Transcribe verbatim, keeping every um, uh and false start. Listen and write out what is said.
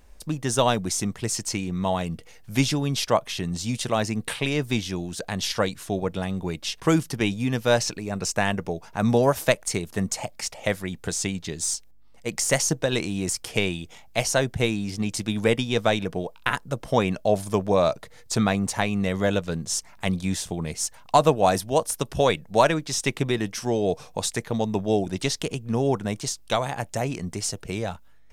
be designed with simplicity in mind. Visual instructions utilising clear visuals and straightforward language proved to be universally understandable and more effective than text-heavy procedures. Accessibility is key. S O Ps need to be ready available at the point of the work to maintain their relevance and usefulness. Otherwise, what's the point? Why do we just stick them in a drawer or stick them on the wall? They just get ignored and they just go out of date and disappear.